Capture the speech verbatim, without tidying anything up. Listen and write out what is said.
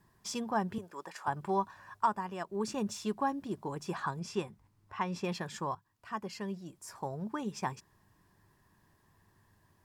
新冠病毒的传播，澳大利亚无限期关闭国际航线。潘先生说，他的生意从未像